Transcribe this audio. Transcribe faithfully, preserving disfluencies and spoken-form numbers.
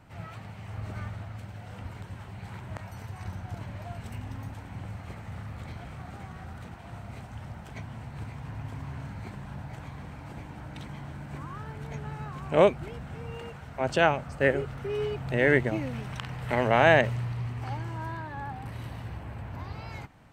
Oh, watch out. Stay. There we go. All right.